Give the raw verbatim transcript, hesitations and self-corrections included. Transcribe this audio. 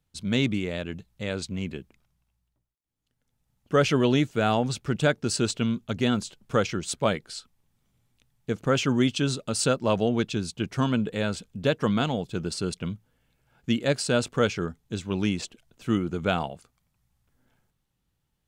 may be added as needed. Pressure relief valves protect the system against pressure spikes. If pressure reaches a set level which is determined as detrimental to the system, the excess pressure is released through the valve.